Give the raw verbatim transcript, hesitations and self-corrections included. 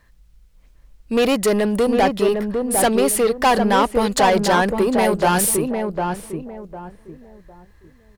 ਮੇਰੇ ਜਨਮਦਿਨ ਦਾ ਕੇਕ ਸਮੇਂ ਸਿਰ ਘਰ ਨਾ ਪਹੁੰਚਾਏ ਜਾਣ 'ਤੇ ਮੈਂ ਉਦਾਸ ਸੀ।